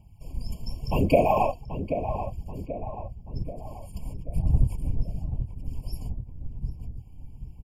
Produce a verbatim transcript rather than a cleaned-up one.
anche là, anche là, anche là, anche là.